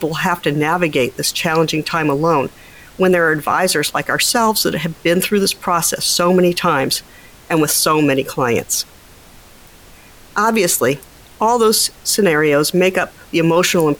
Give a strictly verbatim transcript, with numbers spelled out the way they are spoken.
will have to navigate this challenging time alone when there are advisors like ourselves that have been through this process so many times and with so many clients. Obviously, all those scenarios make up the emotional and